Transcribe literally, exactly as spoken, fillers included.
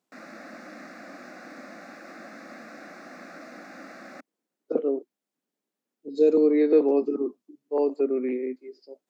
ज़रूर, ज़रूर, ये तो बहुत ज़रूर बहुत ज़रूरी है ये चीज़ तो।